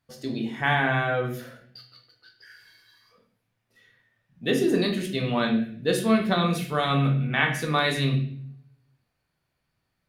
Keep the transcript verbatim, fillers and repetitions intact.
Do we have? This is an interesting one. This one comes from Maximizing